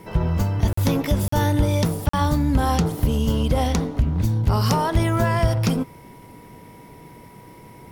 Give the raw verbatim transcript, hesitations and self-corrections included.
I think I finally found my feet and I hardly